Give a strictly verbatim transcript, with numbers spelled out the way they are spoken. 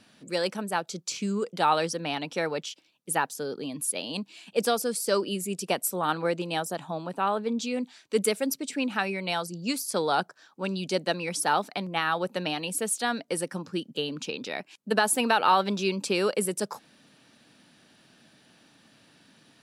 really comes out to two dollars a manicure, which is absolutely insane. It's also so easy to get salon-worthy nails at home with Olive and June. The difference between how your nails used to look when you did them yourself and now with the Mani system is a complete game changer. The best thing about Olive and June too is it's a